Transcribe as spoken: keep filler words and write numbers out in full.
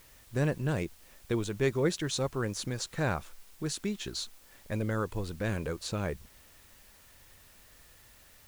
Then at night, there was a big oyster supper in Smith's Caff, with speeches, and the Mariposa Band outside.